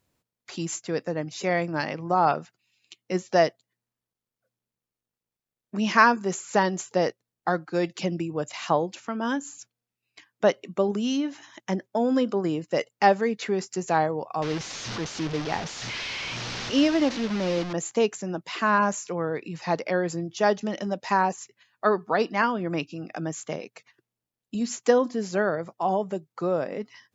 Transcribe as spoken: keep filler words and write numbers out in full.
piece to it that I'm sharing that I love is that we have this sense that our good can be withheld from us, but believe and only believe that every truest desire will always receive a yes. Even if you've made mistakes in the past or you've had errors in judgment in the past, or right now you're making a mistake, you still deserve all the good